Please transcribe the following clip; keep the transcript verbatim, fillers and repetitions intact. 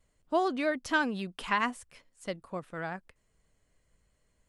"Hold your tongue, you cask," said Courfeyrac.